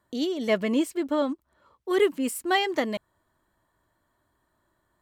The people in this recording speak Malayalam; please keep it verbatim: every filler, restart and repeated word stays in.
ഈ ലെബനീസ് വിഭവം ഒരു വിസ്മയം തന്നെ!